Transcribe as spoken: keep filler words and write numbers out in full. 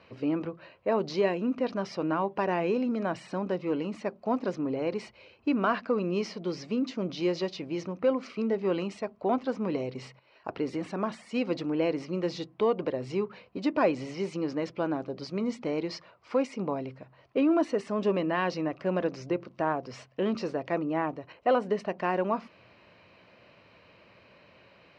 Novembro é o Dia Internacional para a Eliminação da Violência contra as Mulheres e marca o início dos vinte e um dias de ativismo pelo fim da violência contra as mulheres. A presença massiva de mulheres vindas de todo o Brasil e de países vizinhos na esplanada dos ministérios foi simbólica. Em uma sessão de homenagem na Câmara dos Deputados, antes da caminhada, elas destacaram a